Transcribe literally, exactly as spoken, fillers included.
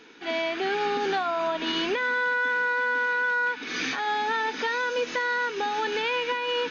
れるのにな。ああ、神様お願い